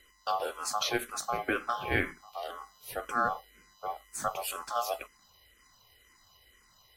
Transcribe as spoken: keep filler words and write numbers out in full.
Wissenschaft ist ein Bild nach Leben, ein Faktor, ein Photosynthese.